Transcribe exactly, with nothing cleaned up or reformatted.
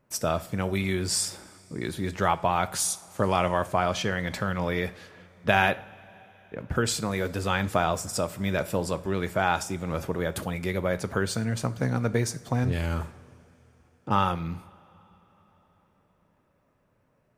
stuff. You know, we use we use we use Dropbox for a lot of our file sharing internally. That you know, personally, with design files and stuff, for me that fills up really fast. Even with what do we have, twenty gigabytes a person or something on the basic plan? Yeah. Um.